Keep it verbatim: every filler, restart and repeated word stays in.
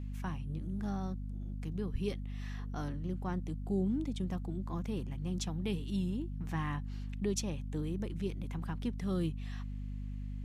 phải những uh, cái biểu hiện uh, liên quan tới cúm thì chúng ta cũng có thể là nhanh chóng để ý và đưa trẻ tới bệnh viện để thăm khám kịp thời.